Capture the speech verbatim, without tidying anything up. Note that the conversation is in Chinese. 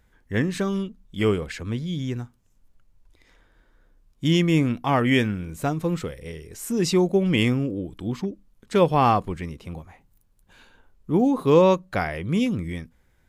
人生又有什么意义呢？一命二运三风水，四修功名五读书，这话不知你听过没？如何改命运？